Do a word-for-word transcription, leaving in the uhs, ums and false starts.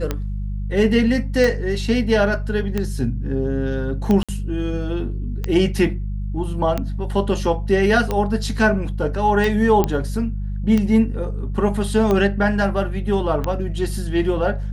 E-Devlet'te şey diye arattırabilirsin. E, kurs, e, eğitim, uzman, Photoshop diye yaz. Orada çıkar mutlaka. Oraya üye olacaksın. Bildiğin profesyonel öğretmenler var, videolar var, ücretsiz veriyorlar.